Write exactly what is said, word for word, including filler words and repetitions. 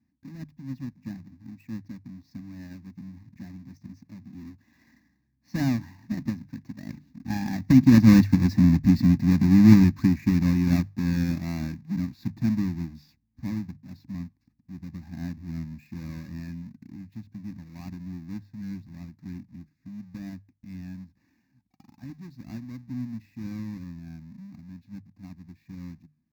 That is worth driving. I'm sure it's open somewhere within driving distance of you. So, that does it for today. Uh, thank you as always for listening and piecing it together. We really appreciate all you out there. Uh, you know, September was probably the best month we've ever had here on the show, and we've just been getting a lot of new listeners, a lot of great new feedback, and I just, I love doing the show, and I mentioned at the top of the show,